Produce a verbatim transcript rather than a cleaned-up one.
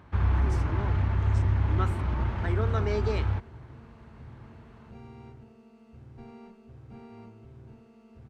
います。まあ、いろんな名言